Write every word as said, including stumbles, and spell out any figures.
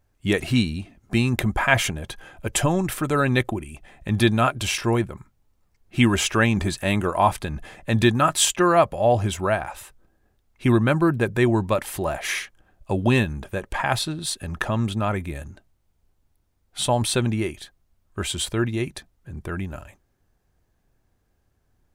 Yet he, being compassionate, atoned for their iniquity, and did not destroy them. He restrained his anger often, and did not stir up all his wrath. He remembered that they were but flesh, a wind that passes and comes not again. Psalm seventy-eight, verses thirty-eight and thirty-nine.